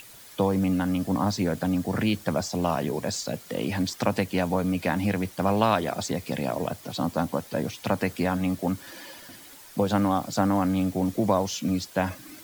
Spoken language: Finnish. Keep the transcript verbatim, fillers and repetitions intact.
toiminnan niin kuin asioita niin kuin riittävässä laajuudessa, että eihän strategia voi mikään hirvittävän laaja asiakirja olla, että sanotaanko, että jos strategia on niin kuin, voi sanoa, sanoa niin kuin kuvaus niistä